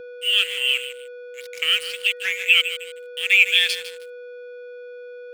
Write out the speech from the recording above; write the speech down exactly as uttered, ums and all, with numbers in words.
Constantly bringing up money this